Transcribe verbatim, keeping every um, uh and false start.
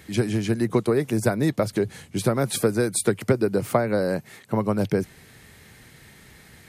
Je, je, je l'ai côtoyé avec les années parce que, justement, tu faisais, tu t'occupais de, de faire, euh, comment on appelle